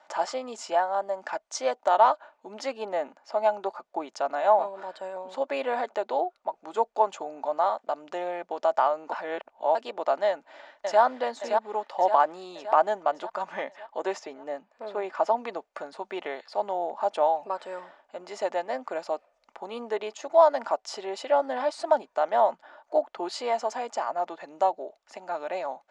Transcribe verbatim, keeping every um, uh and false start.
자신이 지향하는 가치에 따라 움직이는 성향도 갖고 있잖아요. 어, 맞아요. 소비를 할 때도 막 무조건 좋은 거나 남들보다 나은 걸 하기보다는 제한된 수입으로 더 제한, 많이 제한, 많은 만족감을 제한, 얻을 수 있는 음. 소위 가성비 높은 소비를 선호하죠. 맞아요. 엠지세대는 그래서 본인들이 추구하는 가치를 실현을 할 수만 있다면 꼭 도시에서 살지 않아도 된다고 생각을 해요.